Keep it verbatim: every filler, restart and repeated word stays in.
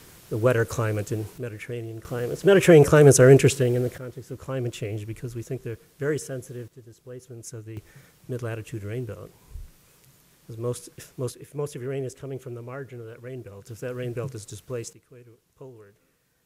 the wetter climate and Mediterranean climates. Mediterranean climates are interesting in the context of climate change because we think they're very sensitive to displacements of the mid-latitude rain belt. Because most if, most, if most of your rain is coming from the margin of that rain belt, if that rain belt is displaced equator poleward,